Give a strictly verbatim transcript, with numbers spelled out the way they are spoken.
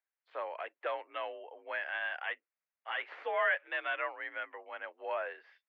So I don't know when uh, I I saw it, and then I don't remember when it was.